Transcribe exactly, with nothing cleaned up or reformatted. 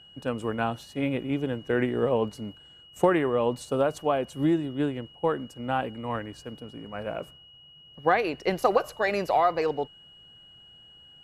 symptoms. We're now seeing it even in thirty-year-olds and forty-year-olds. So that's why it's really, really important to not ignore any symptoms that you might have. Right. And so what screenings are available?